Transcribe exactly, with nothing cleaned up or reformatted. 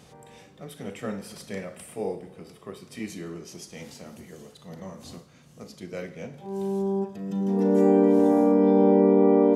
I'm just going to turn the sustain up full because, of course, it's easier with a sustained sound to hear what's going on. So let's do that again.